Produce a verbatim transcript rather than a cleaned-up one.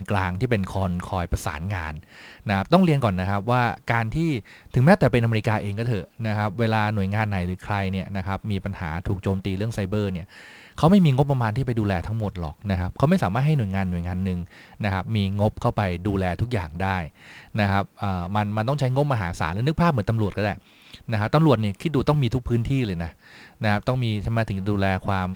กลางที่เป็นคนคอยประสานงานนะครับต้องเรียนก่อนนะครับว่าการที่ถึงแม้แต่เป็นอเมริกาเองก็เถอะนะครับเวลาหน่วยงานไหนหรือใครเนี่ยนะครับมีปัญหาถูกโจมตีเรื่องไซเบอร์เนี่ยเขาไม่มีงบประมาณที่ไปดูแลทั้งหมดหรอกนะครับเขาไม่สามารถให้หน่วยงานหน่วยงานหนึ่งนะครับมีงบเข้าไปดูแลทุกอย่างได้นะครับมันมันต้องใช้งบมหาศาลแล้วนึกภาพเหมือนตำรวจก็ได้นะครับตำรวจเนี่ยคิดดูต้องมีทุกพื้นที่เลยนะนะครับต้องมีทำไมถึงดูแลความ